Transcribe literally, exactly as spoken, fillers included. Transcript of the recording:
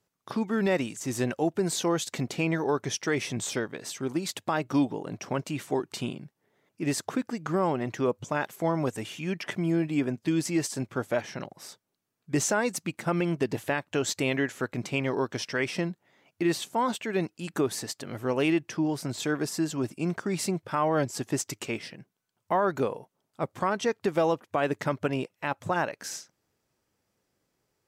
Kubernetes is an open-sourced container orchestration service released by Google in twenty fourteen. It has quickly grown into a platform with a huge community of enthusiasts and professionals. Besides becoming the de facto standard for container orchestration, it has fostered an ecosystem of related tools and services with increasing power and sophistication. Argo, a project developed by the company Applatix.